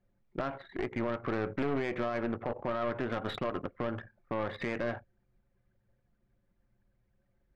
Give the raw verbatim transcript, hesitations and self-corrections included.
That's if you want to put a Blu-ray drive in the popcorn. Now it does have a slot at the front for a SATA.